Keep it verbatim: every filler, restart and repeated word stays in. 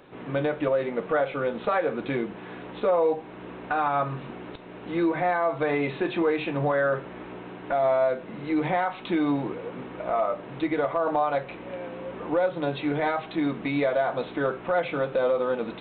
manipulating the pressure inside of the tube. So um, you have a situation where uh, you have to, uh, to get a harmonic resonance, you have to be at atmospheric pressure at that other end of the